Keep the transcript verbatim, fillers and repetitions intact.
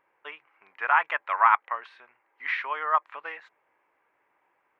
Did I get the right person? You sure you're up for this?